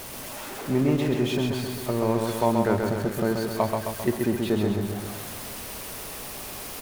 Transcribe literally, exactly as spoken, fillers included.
Lineage editions allows form the sacrifice of epigenesis.